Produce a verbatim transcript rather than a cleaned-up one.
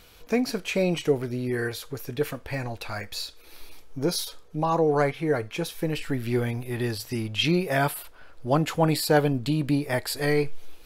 Things have changed over the years with the different panel types. This model right here I just finished reviewing. It is the G F one twenty-seven D B X A.